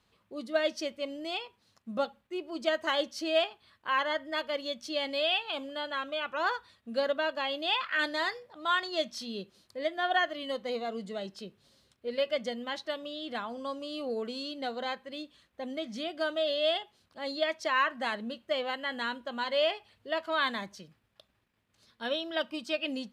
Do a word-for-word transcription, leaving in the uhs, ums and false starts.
ઉજવાય છે. તેમને ભક્તિ પૂજા થાય છે, આરાધના કરીએ છીએ અને એમના નામે આપણે ગરબા ગાઈને આનંદ માણીએ છીએ. એટલે નવરાત્રિનો તહેવાર ઉજવાય છે. એટલે કે જન્માષ્ટમી, રામનવમી, હોળી, નવરાત્રિ, તમને જે ગમે એ અહીંયા ચાર ધાર્મિક તહેવારના નામ તમારે લખવાના છે. હવે એમ લખ્યું છે કે